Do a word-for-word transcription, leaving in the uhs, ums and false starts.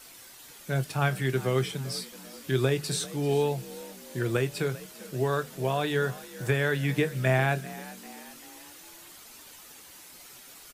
don't have time for your devotions. You're late to school. You're late to work. While you're there, you get mad.